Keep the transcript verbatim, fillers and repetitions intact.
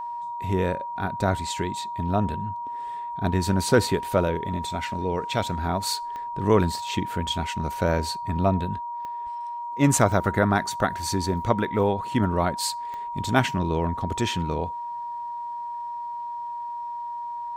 here at Doughty Street in London, and is an Associate Fellow in International Law at Chatham House, the Royal Institute for International Affairs in London. In South Africa, Max practices in public law, human rights, international law and competition law.